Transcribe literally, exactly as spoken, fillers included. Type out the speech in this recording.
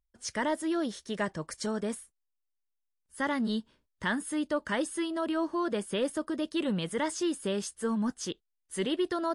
力強い引きが特徴です。さらに、淡水と海水の両方で生息できる珍しい性質を持ち、釣り人の